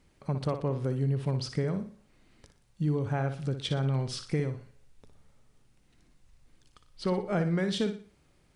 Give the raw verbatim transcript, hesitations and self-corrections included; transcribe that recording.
on top of the uniform scale, you will have the channel scale. So I mentioned